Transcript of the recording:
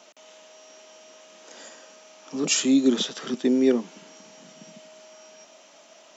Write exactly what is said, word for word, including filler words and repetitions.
лучшие игры с открытым миром